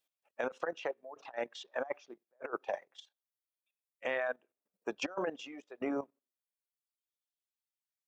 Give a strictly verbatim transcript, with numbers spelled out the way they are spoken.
And the French had more tanks and actually better tanks. And the Germans used a new